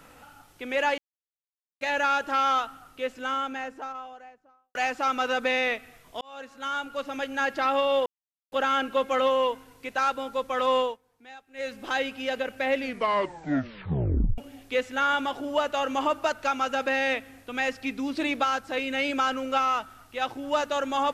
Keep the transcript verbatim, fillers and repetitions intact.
कि मेरा कह रहा था कि इस्लाम ऐसा और ऐसा और ऐसा मजहब है और इस्लाम को समझना चाहो कुरान को पढ़ो, किताबों को पढ़ो। मैं अपने इस भाई की अगर पहली बात कि इस्लाम अखुवत और मोहब्बत का मजहब है तो मैं इसकी दूसरी बात सही नहीं मानूंगा कि अखुवत और मोहब्बत